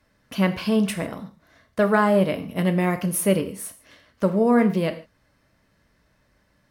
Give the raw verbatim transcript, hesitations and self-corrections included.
Campaign Trail, the rioting in American cities, the war in Vietnam.